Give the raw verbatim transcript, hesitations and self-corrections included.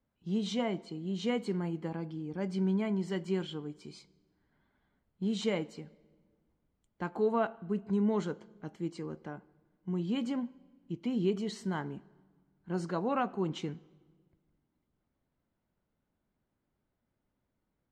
Езжайте, езжайте, мои дорогие, ради меня не задерживайтесь. Езжайте. Такого быть не может, ответила та. Мы едем, и ты едешь с нами. Разговор окончен.